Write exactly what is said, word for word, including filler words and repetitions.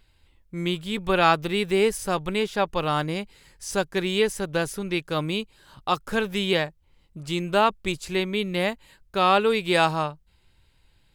मिगी बरादरी दे सभनें शा पराने सक्रिय सदस्य हुंदी कमी अक्खरदी ऐ जिं'दा पिछले म्हीनै काल होई गेआ हा।